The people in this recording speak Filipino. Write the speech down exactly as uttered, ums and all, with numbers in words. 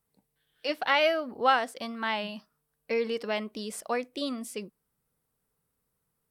If I was in my early twenties or teens, sig-